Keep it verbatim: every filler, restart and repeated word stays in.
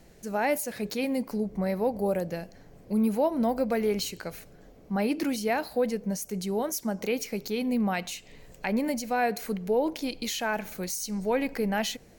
Называется хоккейный клуб моего города. У него много болельщиков. Мои друзья ходят на стадион смотреть хоккейный матч. Они надевают футболки и шарфы с символикой нашей